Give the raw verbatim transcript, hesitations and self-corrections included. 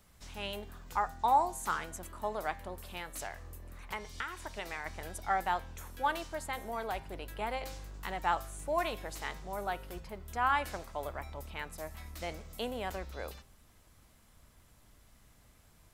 pain are all signs of colorectal cancer. And African Americans are about twenty percent more likely to get it and about forty percent more likely to die from colorectal cancer than any other group.